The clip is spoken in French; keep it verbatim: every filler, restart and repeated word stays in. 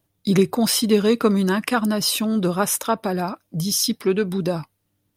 Il est considéré comme une incarnation de Rastrapala, disciple de Bouddha.